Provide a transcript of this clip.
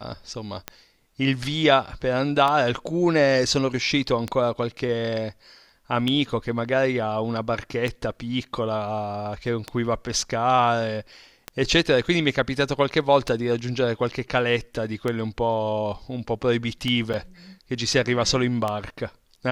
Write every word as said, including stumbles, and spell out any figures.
insomma, il via per andare. Alcune sono riuscito ancora qualche amico che magari ha una barchetta piccola che, con cui va a pescare, eccetera, e quindi mi è capitato qualche volta di raggiungere qualche caletta di quelle un po', un po' proibitive, che ci si arriva solo in barca.